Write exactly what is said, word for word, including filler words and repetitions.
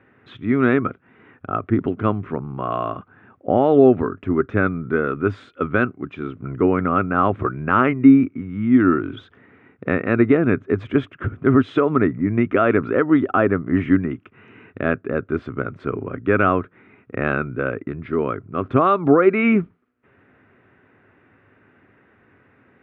you name it. Uh, people come from uh, all over to attend uh, this event, which has been going on now for ninety years. And, and again, it, it's just, there were so many unique items. Every item is unique at, at this event. So uh, get out and uh, enjoy. Now, Tom Brady